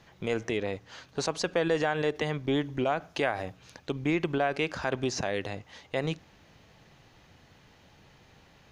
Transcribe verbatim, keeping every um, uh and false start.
मिलती रहे। तो सबसे पहले जान लेते हैं वीड ब्लॉक क्या है। तो वीड ब्लॉक एक हर्बिसाइड है, यानी